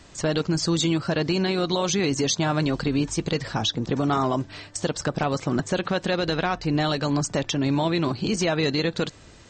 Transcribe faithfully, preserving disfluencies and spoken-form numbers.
Svedok na suđenju Haradina je odložio izjašnjavanje o krivici pred Haškim tribunalom. Srpska pravoslavna crkva treba da vrati nelegalno stečenu imovinu, izjavio direktor